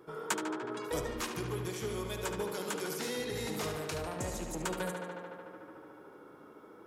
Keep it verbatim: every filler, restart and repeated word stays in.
Depois deixa eu meter a boca no teu silicone. Ela mexe com o meu pé.